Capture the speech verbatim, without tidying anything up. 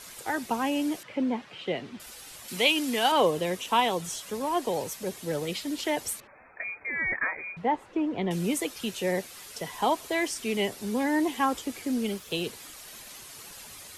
are buying connection. They know their child struggles with relationships, investing in a music teacher to help their student learn how to communicate